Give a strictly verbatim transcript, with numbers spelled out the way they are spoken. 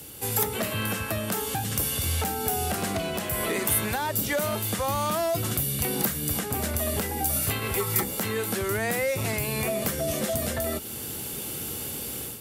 It's not your fault if you feel the rain.